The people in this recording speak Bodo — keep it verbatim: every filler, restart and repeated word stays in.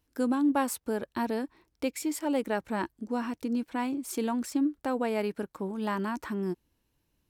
गोबां बासफोर आरो टेक्सि सालायग्राफ्रा गुवाहाटीनिफ्राय शिलंसिम दावबायारिफोरखौ लाना थाङो।